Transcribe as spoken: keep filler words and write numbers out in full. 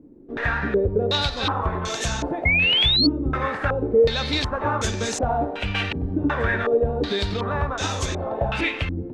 de trabajo. Que la fiesta ya va a empezar. Bueno, ya sin problema. Sí.